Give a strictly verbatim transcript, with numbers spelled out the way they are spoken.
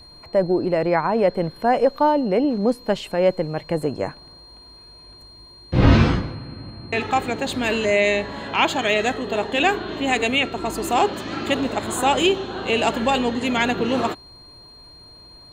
يحتاجوا إلى رعاية فائقة للمستشفيات المركزية. القافلة تشمل عشر عيادات متنقلة فيها جميع التخصصات، خدمة أخصائي، الأطباء الموجودين معنا كلهم